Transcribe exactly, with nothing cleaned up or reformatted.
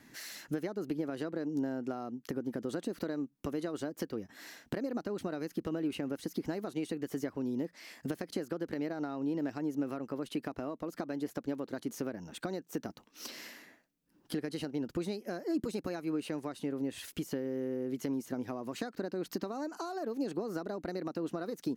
wywiadu Zbigniewa Ziobry dla tygodnika Do Rzeczy, w którym powiedział, że, cytuję, premier Mateusz Morawiecki pomylił się we wszystkich najważniejszych decyzjach unijnych. W efekcie zgody premiera na unijny mechanizm warunkowości K P O Polska będzie stopniowo tracić suwerenność. Koniec cytatu. Kilkadziesiąt minut później i później pojawiły się właśnie również wpisy wiceministra Michała Wosia, które to już cytowałem, ale również głos zabrał premier Mateusz Morawiecki,